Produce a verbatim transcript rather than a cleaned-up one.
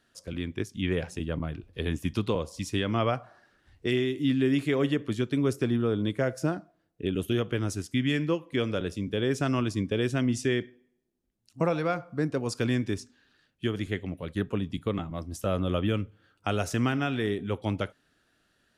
Calientes, IDEA se llama el, el instituto, así se llamaba. Eh, y le dije, oye, pues yo tengo este libro del Necaxa, eh, lo estoy apenas escribiendo, ¿qué onda? ¿Les interesa? ¿No les interesa? Me dice, órale va, vente a Aguascalientes. Yo dije, como cualquier político, nada más me está dando el avión. A la semana le, lo contacté